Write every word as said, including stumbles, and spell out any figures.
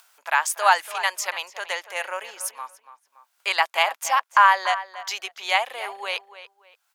contrasto al finanziamento del terrorismo, e la terza al G D P R U E